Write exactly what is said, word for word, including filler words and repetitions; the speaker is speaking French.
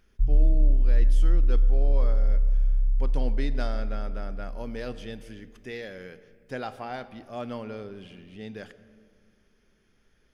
pour être sûr de ne pas, euh, pas tomber dans, dans, dans, dans « Ah oh merde, j'écoutais euh, telle affaire, puis ah oh non, là, je viens de